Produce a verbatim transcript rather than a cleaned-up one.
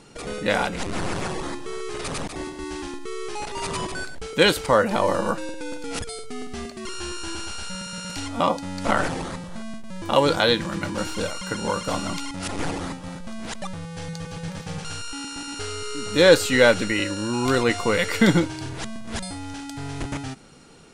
Yani. This part, however... Oh, alright. I, was, I didn't remember if that could work on them. This, you have to be really quick.